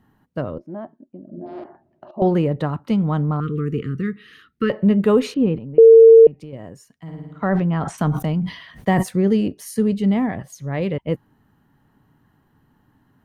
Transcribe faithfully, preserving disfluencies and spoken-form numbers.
So not, you know, not wholly adopting one model or the other, but negotiating the ideas and carving out something that's really sui generis, right? It,